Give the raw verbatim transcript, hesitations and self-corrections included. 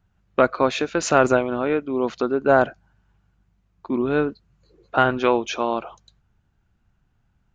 و کاشف سرزمین‌های دورافتاده در گروه پنجاه و چهار